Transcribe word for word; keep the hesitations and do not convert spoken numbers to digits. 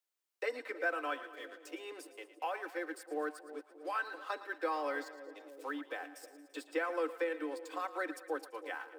Then you can bet on all your favorite teams in all your favorite sports with one hundred dollars in free bets. Just download FanDuel's top-rated sportsbook app.